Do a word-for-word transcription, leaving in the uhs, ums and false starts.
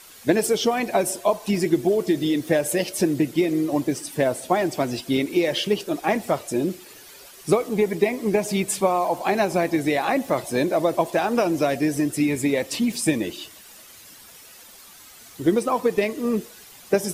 Wenn es so scheint, als ob diese Gebote, die in Vers sechzehn beginnen und bis Vers zweiundzwanzig gehen, eher schlicht und einfach sind, sollten wir bedenken, dass sie zwar auf einer Seite sehr einfach sind, aber auf der anderen Seite sind sie sehr tiefsinnig. Und wir müssen auch bedenken, dass es